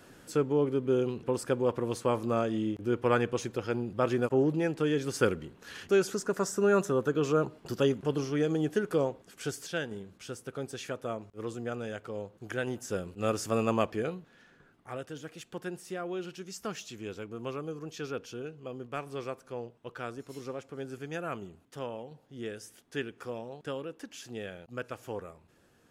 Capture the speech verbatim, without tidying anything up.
Co by było, gdyby Polska była prawosławna i gdyby Polanie poszli trochę bardziej na południe, to jedź do Serbii. To jest wszystko fascynujące, dlatego że tutaj podróżujemy nie tylko w przestrzeni, przez te końce świata rozumiane jako granice narysowane na mapie, ale też jakieś potencjały rzeczywistości, wiesz, jakby możemy w gruncie rzeczy, mamy bardzo rzadką okazję podróżować pomiędzy wymiarami. To jest tylko teoretycznie metafora.